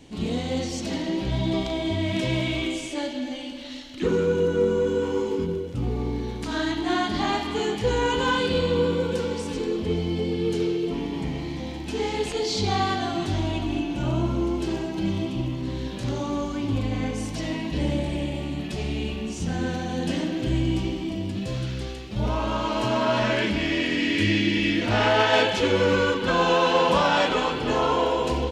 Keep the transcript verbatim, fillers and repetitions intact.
Yesterday, suddenly, blue. I'm not half the girl I used to be. There's a shadow hanging over me. Oh, yesterday came suddenly. Why he had to go.